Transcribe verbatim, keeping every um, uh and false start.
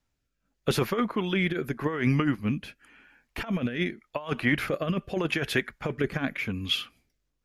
As a vocal leader of the growing movement, Khamenei argued for unapologetic public actions.